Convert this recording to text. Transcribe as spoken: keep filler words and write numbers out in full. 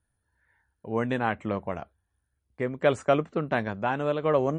వండిన వాటిలో కూడా కెమికల్స్ కలుపుతుంటాం కదా, దానివల్ల కూడా ఉన్న